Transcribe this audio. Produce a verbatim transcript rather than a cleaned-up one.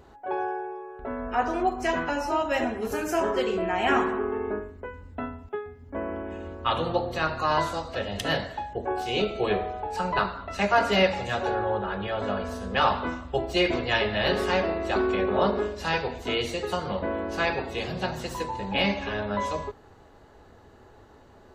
아동복지학과 수업에는 무슨 수업들이 있나요? 아동복지학과 수업들에는 복지, 보육, 상담 세 가지의 분야들로 나뉘어져 있으며 복지 분야에는 사회복지학개론, 사회복지 실천론, 사회복지 현장 실습 등의 다양한 수업